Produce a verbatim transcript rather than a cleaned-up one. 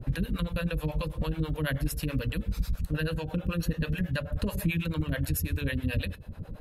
നമുക്ക് അതിന്റെ focus point നമുക്ക് അഡ്ജസ്റ്റ് ചെയ്യാൻ പറ്റും. അതായത് ഫോക്കൽ പോയിന്റ് സെറ്റപ്പിൽ ഡെപ്ത് ഓഫ് ഫീൽഡ് നമ്മൾ അഡ്ജസ്റ്റ് ചെയ്ത് കഴിഞ്ഞാൽ